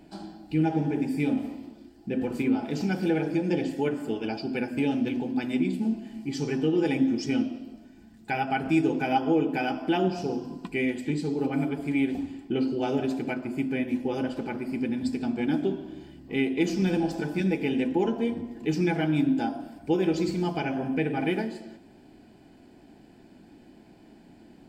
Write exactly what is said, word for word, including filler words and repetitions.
que una competición deportiva. Es una celebración del esfuerzo, de la superación, del compañerismo y sobre todo de la inclusión. Cada partido, cada gol, cada aplauso que estoy seguro van a recibir los jugadores que participen y jugadoras que participen en este campeonato eh, es una demostración de que el deporte es una herramienta poderosísima para romper barreras